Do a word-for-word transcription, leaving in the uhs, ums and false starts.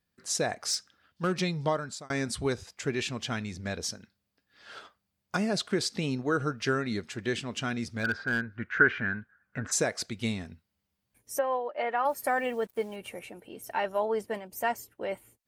sex, merging modern science with traditional Chinese medicine. I asked Christine where her journey of traditional Chinese medicine, nutrition, and sex began. So it all started with the nutrition piece. I've always been obsessed with